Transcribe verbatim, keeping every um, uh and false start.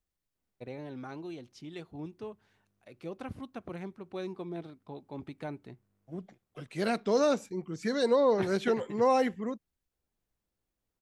Agregan el mango y el chile junto. Eh, ¿Qué otra fruta, por ejemplo, pueden comer co- con picante? Ut- Cualquiera, todas, inclusive, no, de hecho, no, no hay fruta.